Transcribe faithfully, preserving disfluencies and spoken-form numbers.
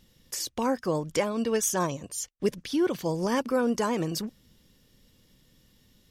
Sparkle down to a science with beautiful lab-grown diamonds.